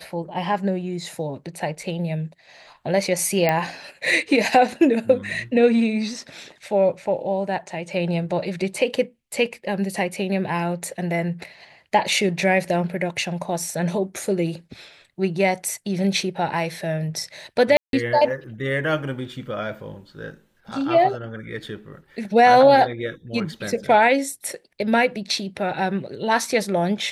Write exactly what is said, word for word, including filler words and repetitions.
for I have no use for the titanium. Unless you're Sia, you have no Mm. no use for for all that titanium. But if they take it take um the titanium out, and then that should drive down production costs, and hopefully we get even cheaper iPhones. But then you said, They're they're not going to be cheaper iPhones. That yeah, iPhones are not going to get cheaper. well, iPhones are uh, going to get more you'd be expensive. surprised. It might be cheaper. Um, last year's launch,